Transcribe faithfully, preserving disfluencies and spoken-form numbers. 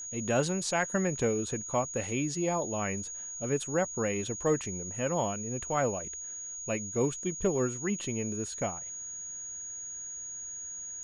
A dozen Sacramentos had caught the hazy outlines of its rep rays approaching them head-on in the twilight, like ghostly pillars reaching into the sky.